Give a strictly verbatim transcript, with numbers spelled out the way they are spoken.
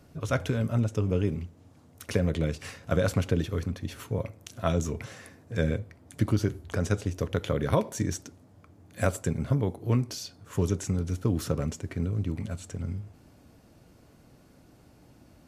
aus aktuellem Anlass darüber reden. Klären wir gleich. Aber erstmal stelle ich euch natürlich vor. Also, äh, ich begrüße ganz herzlich Doktor Claudia Haupt. Sie ist Ärztin in Hamburg und Vorsitzende des Berufsverbands der Kinder- und Jugendärztinnen.